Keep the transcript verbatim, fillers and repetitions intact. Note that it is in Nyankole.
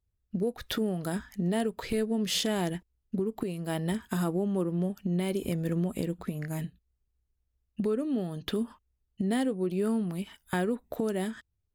bw'okutunga nari kuheebwa omushaara gurikwingana ahabw'omurimo nari emirimo erikwingana. Buri muntu nari buri omwe arikukora